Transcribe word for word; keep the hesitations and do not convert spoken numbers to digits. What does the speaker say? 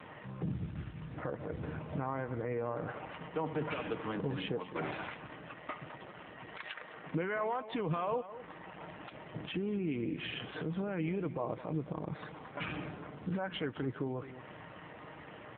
Perfect. Now I have an A R. Don't piss off the twins. Oh shit. Maybe I want to, ho. Jeez. Since when are you the boss? I'm the boss. This is actually pretty cool.